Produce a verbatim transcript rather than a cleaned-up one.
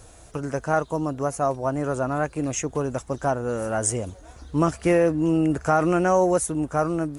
پر د کار کوم دوه سوه افغانۍ روزانه راکړي نو شکر د خپل کار راضي یم. مخکې کارونه نه وو، اوس کارونه